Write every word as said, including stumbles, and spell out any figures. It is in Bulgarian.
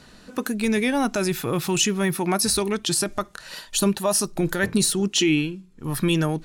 Пък е генерирана тази фалшива информация с оглед, че все пак, щом това са конкретни случаи в миналото,